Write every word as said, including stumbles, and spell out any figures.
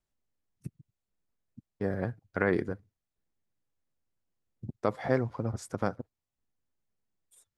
يا رايق ده. طب حلو، خلاص اتفقنا.